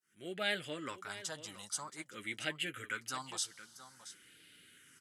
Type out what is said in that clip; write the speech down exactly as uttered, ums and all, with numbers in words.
Mobile हो लोकांच्या जिणेचो एक अविभाज्य घटक जावन बसलो.